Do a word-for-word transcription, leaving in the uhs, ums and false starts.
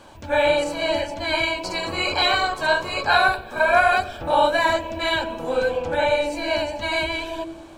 Praise his name to the ends of the earth. Oh, that men would praise his name.